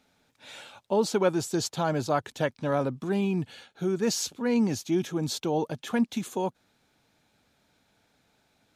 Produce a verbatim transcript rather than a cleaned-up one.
Also with us this time is architect Narella Breen, who this spring is due to install a twenty-four